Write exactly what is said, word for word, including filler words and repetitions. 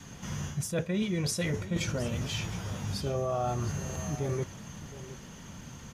In step eight, you're going to set your pitch range. So um, again,